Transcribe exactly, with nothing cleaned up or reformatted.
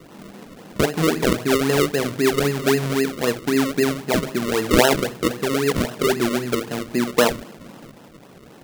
Quickly computers and humans bring with a few things that you will love, especially after doing the country stuff.